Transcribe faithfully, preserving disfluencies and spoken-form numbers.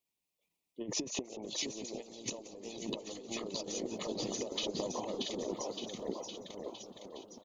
Existing industries is mainly dominated by food processing, production of alcohol.